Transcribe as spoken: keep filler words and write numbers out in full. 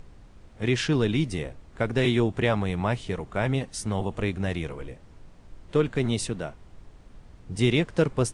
Решила Лидия, когда ее упрямые махи руками снова проигнорировали. Только не сюда. Директор постоянно